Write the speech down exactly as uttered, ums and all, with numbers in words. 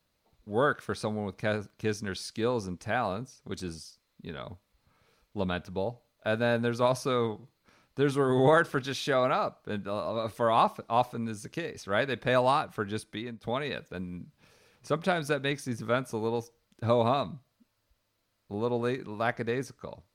work for someone with Kisner's skills and talents, which is, you know, lamentable. And then there's also there's a reward for just showing up, and uh, for often often is the case, right? They pay a lot for just being twentieth, and sometimes that makes these events a little ho hum, a little lackadaisical.